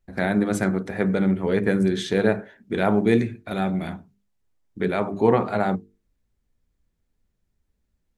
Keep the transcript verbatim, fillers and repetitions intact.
كان عندي مثلا، كنت احب انا من هواياتي انزل الشارع، بيلعبوا بيلي العب معاهم، بيلعبوا كوره العب.